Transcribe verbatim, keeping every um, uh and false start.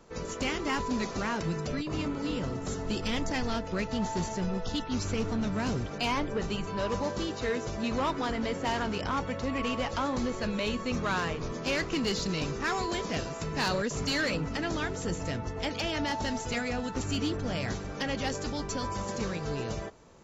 Stand out from the crowd with premium wheels. The anti-lock braking system will keep you safe on the road. And with these notable features, you won't want to miss out on the opportunity to own this amazing ride. Air conditioning, power windows, power steering, an alarm system, an A M F M stereo with a C D player, an adjustable tilt steering wheel.